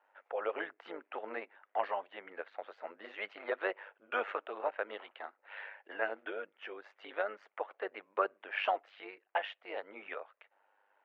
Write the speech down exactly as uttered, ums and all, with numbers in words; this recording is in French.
Pour leur ultime tournée en janvier mille neuf cent soixante-dix-huit, il y avait deux photographes américains. L'un d'eux, Joe Stevens, portait des bottes de chantier achetées à New York.